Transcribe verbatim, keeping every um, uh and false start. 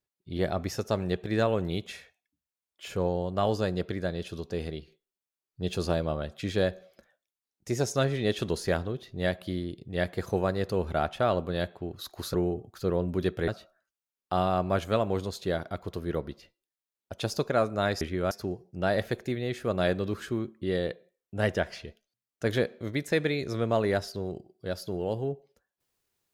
je, aby sa tam nepridalo nič, čo naozaj nepridá niečo do tej hry. Niečo zaujímavé. Čiže ty sa snažíš niečo dosiahnuť, nejaký, nejaké chovanie toho hráča alebo nejakú skúsenosť, ktorú on bude prejať a máš veľa možností, ako to vyrobiť. A častokrát nájsť tú najefektívnejšiu a najjednoduchšiu je najťažšie. Takže v Beat Saberi sme mali jasnú, jasnú úlohu